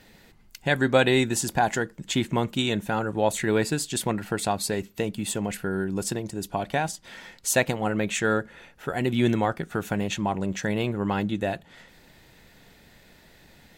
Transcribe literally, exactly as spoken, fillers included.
Hey everybody, this is Patrick, the Chief Monkey and founder of Wall Street Oasis. Just wanted to first off say thank you so much for listening to this podcast. Second, want to make sure for any of you in the market for financial modeling training, remind you that